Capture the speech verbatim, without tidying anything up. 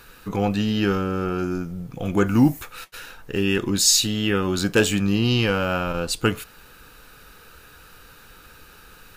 grandi euh, en Guadeloupe et aussi euh, aux États-Unis, à Springfield.